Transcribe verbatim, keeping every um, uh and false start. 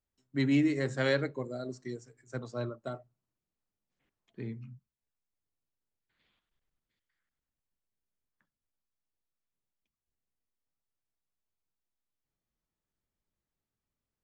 vivir y saber recordar a los que ya se, se nos adelantaron. Sí.